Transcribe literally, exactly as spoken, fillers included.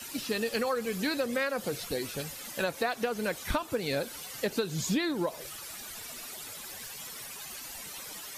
in order to do the manifestation, and if that doesn't accompany it, it's a zero.